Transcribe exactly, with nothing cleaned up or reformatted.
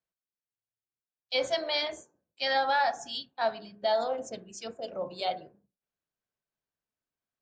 Ese mes quedaba así habilitado el servicio ferroviario.